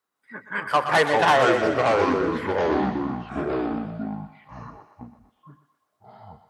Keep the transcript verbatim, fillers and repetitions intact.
เข้าใกล้ไม่ได้เลย